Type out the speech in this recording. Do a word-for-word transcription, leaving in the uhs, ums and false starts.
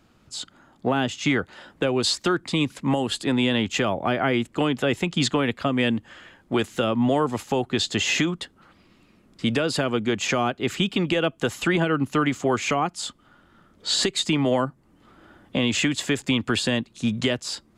last year. That was thirteenth most in the N H L. I, I going to, I think he's going to come in with uh, more of a focus to shoot. He does have a good shot. If he can get up to three hundred thirty-four shots, sixty more, and he shoots fifteen percent, he gets